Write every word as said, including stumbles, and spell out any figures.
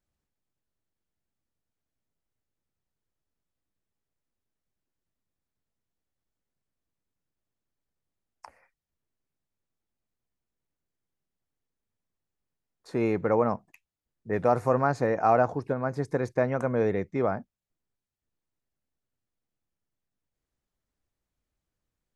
Sí, pero bueno, de todas formas, eh, ahora justo en Manchester este año cambio de directiva, ¿eh?